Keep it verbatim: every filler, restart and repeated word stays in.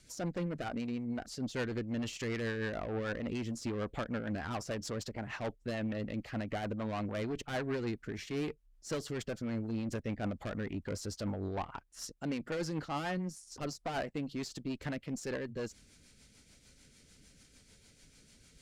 something without needing some sort of administrator or an agency or a partner or an outside source to kind of help them and, and kind of guide them a long way, which I really appreciate. Salesforce definitely leans, I think, on the partner ecosystem a lot. I mean, pros and cons, HubSpot, I think, used to be kind of considered this